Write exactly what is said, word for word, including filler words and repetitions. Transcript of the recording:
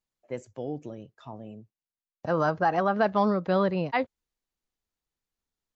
this boldly, Colleen. I love that. I love that vulnerability. I